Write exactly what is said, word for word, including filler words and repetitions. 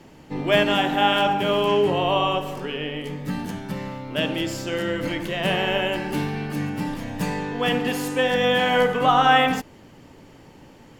When I have no offering, let me serve again. When despair blinds